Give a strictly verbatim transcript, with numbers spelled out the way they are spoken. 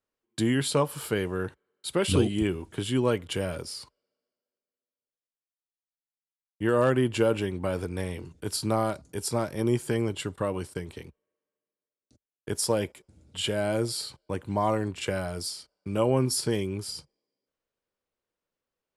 do yourself a favor, especially nope. you, because you like jazz. You're already judging by the name. It's not it's not anything that you're probably thinking. It's like jazz, like modern jazz. No one sings.